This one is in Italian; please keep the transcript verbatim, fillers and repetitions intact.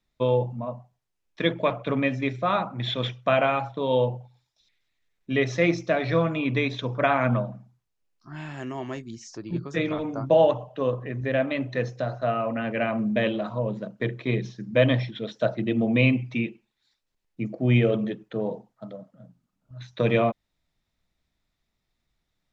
ma tre quattro mesi fa mi sono sparato le sei stagioni dei Soprano, Eh, no, mai visto. Di che cosa tutte in un tratta? botto, e veramente è stata una gran bella cosa, perché sebbene ci sono stati dei momenti in cui ho detto, Madonna, una storia